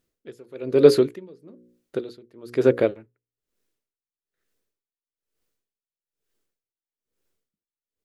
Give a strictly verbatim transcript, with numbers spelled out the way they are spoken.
Esos fueron de los últimos, ¿no? De los últimos que sacaron.